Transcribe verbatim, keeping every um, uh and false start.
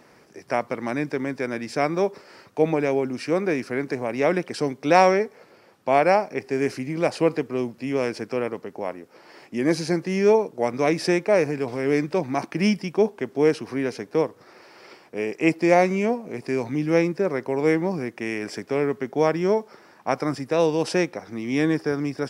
está permanentemente analizando cómo la evolución de diferentes variables que son clave para este, definir la suerte productiva del sector agropecuario. Y en ese sentido, cuando hay seca, es de los eventos más críticos que puede sufrir el sector. Eh, este año, este dos mil veinte, recordemos de que el sector agropecuario ha transitado dos secas, ni bien esta administración